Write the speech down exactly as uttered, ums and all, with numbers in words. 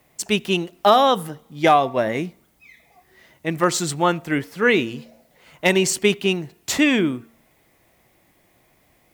speaking of Yahweh in verses one through three, and he's speaking to